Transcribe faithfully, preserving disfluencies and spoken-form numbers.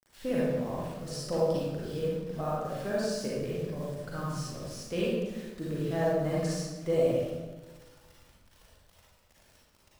Feuerbach was talking to him about the first sitting of the Council of State to be held next day.